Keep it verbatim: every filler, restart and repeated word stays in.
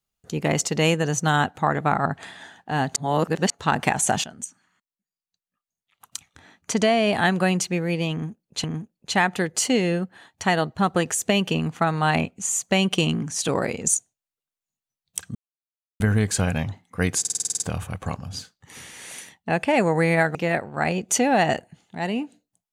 to you guys today that is not part of our uh, podcast sessions. Today, I'm going to be reading ch- chapter two, titled Public Spanking, from my Spanking Stories. Very exciting. Great stuff, I promise. Okay, well, we are going to get right to it. Ready?